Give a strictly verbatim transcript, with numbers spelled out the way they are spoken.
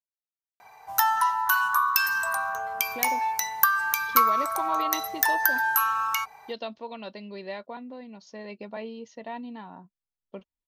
Claro, que igual es como bien exitoso. Yo tampoco no tengo idea cuándo y no sé de qué país será ni nada.